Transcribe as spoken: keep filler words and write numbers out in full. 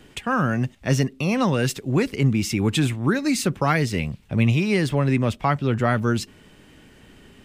turn as an analyst with N B C, which is really surprising. I mean, he is one of the most popular drivers